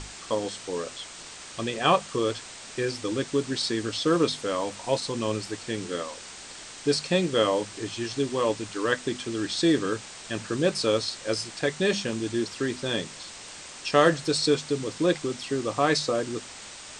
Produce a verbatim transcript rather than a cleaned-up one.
calls for it. On the output is the liquid receiver service valve, also known as the king valve. This king valve is usually welded directly to the receiver and permits us, as the technician, to do three things. Charge the system with liquid through the high side with